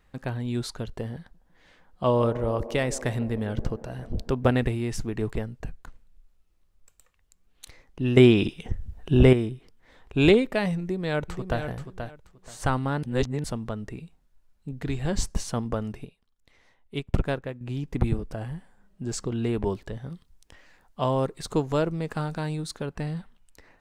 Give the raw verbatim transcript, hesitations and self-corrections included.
कहाँ यूज़ करते हैं और क्या इसका हिंदी में अर्थ होता है। तो बने रहिए इस वीडियो के अंत तक। ले ले ले का हिंदी में अर्थ होता है सामान्य संबंधी, गृहस्थ संबंधी। एक प्रकार का गीत भी होता है जिसको ले बोलते हैं, और इसको वर्ब में कहाँ कहाँ यूज़ करते हैं,